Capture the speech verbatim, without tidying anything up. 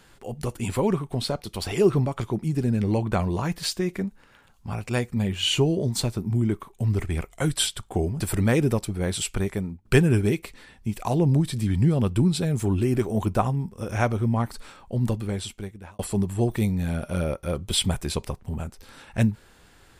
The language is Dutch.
op dat eenvoudige concept. Het was heel gemakkelijk om iedereen in een lockdown light te steken. Maar het lijkt mij zo ontzettend moeilijk om er weer uit te komen. Te vermijden dat we bij wijze van spreken binnen een week niet alle moeite die we nu aan het doen zijn volledig ongedaan uh, hebben gemaakt. Omdat bij wijze van spreken de helft van de bevolking uh, uh, besmet is op dat moment. En